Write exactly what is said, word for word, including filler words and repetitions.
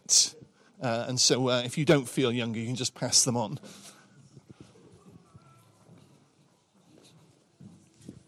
Uh, and so uh, if you don't feel younger, you can just pass them on.